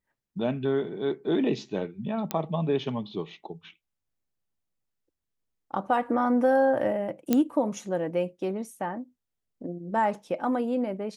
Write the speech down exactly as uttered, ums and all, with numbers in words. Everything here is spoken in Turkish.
Ben de ö- öyle isterdim. Ya apartmanda yaşamak zor komşu. Apartmanda e, iyi komşulara denk gelirsen m, belki, ama yine de